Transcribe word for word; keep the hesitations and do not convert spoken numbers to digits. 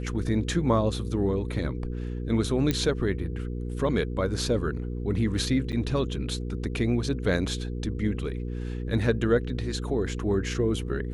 within two miles of the royal camp, and was only separated from it by the Severn when he received intelligence that the king was advanced to Bewdley, and had directed his course towards Shrewsbury.